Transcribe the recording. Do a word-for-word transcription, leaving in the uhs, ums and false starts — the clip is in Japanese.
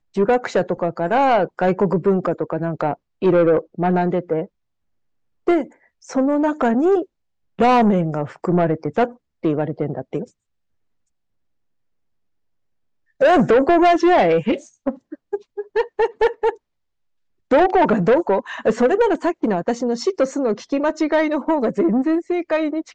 儒学者とかから外国文化とかなんかいろいろ学んでて、で、その中にラーメンが含まれてたって言われてんだってよ。え、どこがじゃいどこがどこそれならさっきの私の死と巣の聞き間違いの方が全然正解に近